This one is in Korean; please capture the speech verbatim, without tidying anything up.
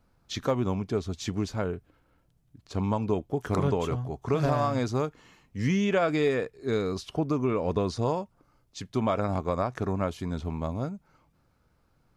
집값이 너무 뛰어서 집을 살 전망도 없고 결혼도 그렇죠. 어렵고 그런 네. 상황에서 유일하게 소득을 얻어서 집도 마련하거나 결혼할 수 있는 전망은